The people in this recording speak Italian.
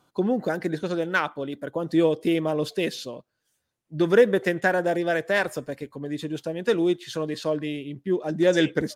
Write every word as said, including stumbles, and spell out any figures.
comunque anche il discorso del Napoli, per quanto io tema lo stesso, dovrebbe tentare ad arrivare terzo, perché come dice giustamente lui ci sono dei soldi in più al di là sì. del prestigio